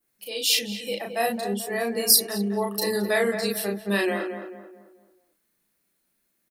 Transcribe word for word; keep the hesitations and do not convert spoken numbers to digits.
Education, he abandoned realism and worked in a very different manner.